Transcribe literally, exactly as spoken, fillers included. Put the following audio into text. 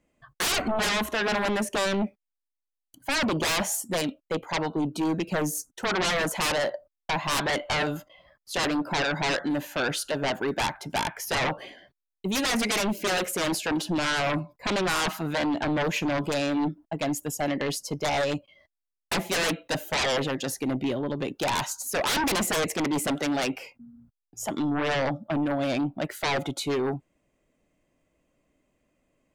I don't know if they're going to win this game. If I had to guess, they, they probably do, because Tortorella's had a, a habit of starting Carter Hart in the first of every back-to-back. So if you guys are getting Felix Sandstrom tomorrow, coming off of an emotional game against the Senators today, I feel like the Flyers are just going to be a little bit gassed. So I'm going to say it's going to be something like something real annoying, like five to two.